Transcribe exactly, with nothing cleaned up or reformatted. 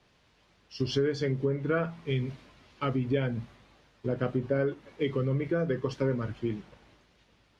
Su sede se encuentra en Abiyán, la capital económica de Costa de Marfil.